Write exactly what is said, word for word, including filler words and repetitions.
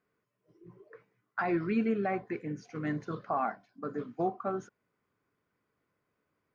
I really like the instrumental part, but the vocals